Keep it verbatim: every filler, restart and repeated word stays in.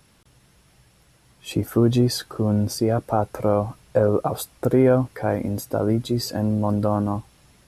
Ŝi fuĝis kun sia patro el Aŭstrio kaj instaliĝis en Londono.